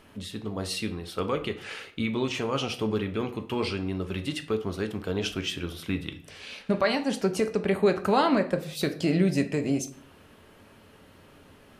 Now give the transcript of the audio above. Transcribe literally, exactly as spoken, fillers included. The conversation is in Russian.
действительно массивные собаки. И было очень важно, чтобы ребенку тоже не навредить, и поэтому за этим, конечно, очень серьезно следили. Ну, понятно, что те, кто приходит к вам, это все-таки люди, это есть